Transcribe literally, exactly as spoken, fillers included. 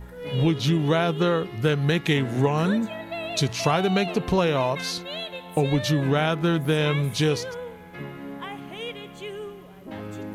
Would you rather them make a run to try to make the playoffs, or would you rather them just